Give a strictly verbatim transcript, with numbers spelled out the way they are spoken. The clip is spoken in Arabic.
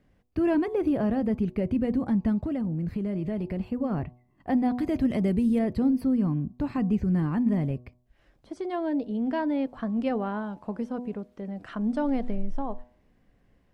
ترى ما الذي أرادت الكاتبة أن تنقله من خلال ذلك الحوار؟ الناقدة الأدبية تون سو يونغ تحدثنا عن ذلك. 최진영은 인간의 관계와 거기서 비롯되는 감정에 대해서